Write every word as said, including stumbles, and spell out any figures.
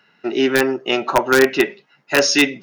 and even incorporated Hasidic